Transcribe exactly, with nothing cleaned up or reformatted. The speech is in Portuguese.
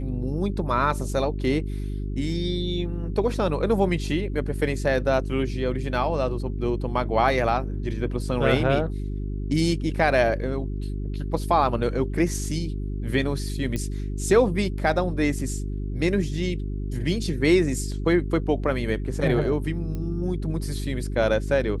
muito massa, sei lá o quê. E hum, tô gostando. Eu não vou mentir, minha preferência é da trilogia original, lá do, do Tom Maguire, lá, dirigida pelo Sam Raimi. Aham. E, e, cara, eu, o que eu posso falar, mano? Eu, eu cresci vendo os filmes. Se eu vi cada um desses menos de vinte vezes, foi, foi pouco pra mim, velho. Porque, sério, eu vi muito, muito esses filmes, cara. Sério.